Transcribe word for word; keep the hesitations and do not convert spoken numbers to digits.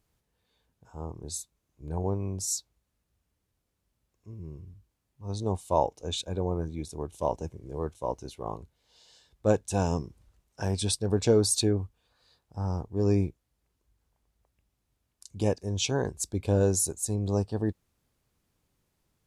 Um, is no one's, hmm, well, there's no fault. I, sh- I don't want to use the word fault. I think the word fault is wrong. But um, I just never chose to uh, really get insurance because it seemed like every